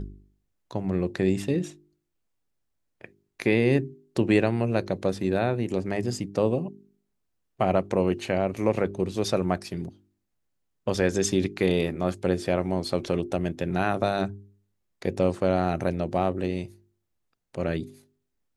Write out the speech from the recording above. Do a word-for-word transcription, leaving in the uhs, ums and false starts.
como lo que dices, que tuviéramos la capacidad y los medios y todo para aprovechar los recursos al máximo. O sea, es decir, que no despreciáramos absolutamente nada, que todo fuera renovable por ahí.